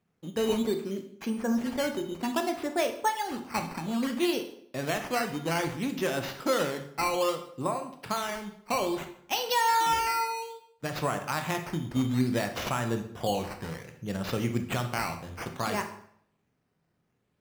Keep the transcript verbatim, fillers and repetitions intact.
多元主题，轻松吸收主题相关的词汇、惯用语和常用例句。And that's right, you guys. You just heard our long-time host, Angel. That's right. I had to give you that silent pause there, you know, so you would jump out and surprise. Yeah.